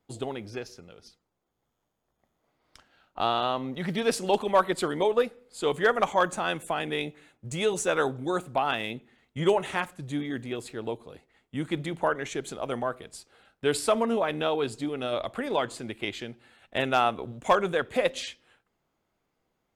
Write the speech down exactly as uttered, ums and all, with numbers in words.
don't exist in those. Um, you can do this in local markets or remotely. So if you're having a hard time finding deals that are worth buying, you don't have to do your deals here locally. You could do partnerships in other markets. There's someone who I know is doing a, a pretty large syndication, and um, part of their pitch